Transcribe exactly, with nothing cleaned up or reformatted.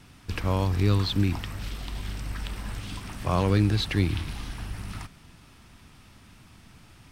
The tall hills meet, following the stream.